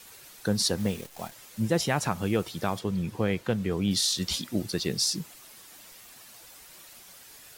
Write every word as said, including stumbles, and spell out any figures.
跟审美有关。你在其他场合也有提到说你会更留意实体物这件事。